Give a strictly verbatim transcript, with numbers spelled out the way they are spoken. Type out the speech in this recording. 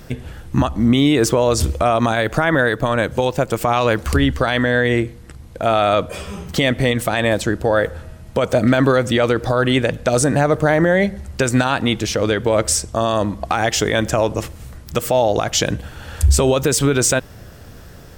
My, me as well as uh, my primary opponent both have to file a pre-primary uh, campaign finance report, but that member of the other party that doesn't have a primary does not need to show their books um, actually until the, the fall election. So what this would essentially